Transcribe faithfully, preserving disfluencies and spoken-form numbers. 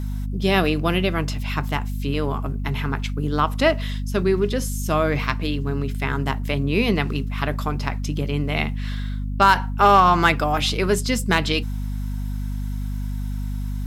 yeah, we wanted everyone to have that feel of, and how much we loved it. So we were just so happy when we found that venue and that we had a contact to get in there. But, oh my gosh, it was just magic.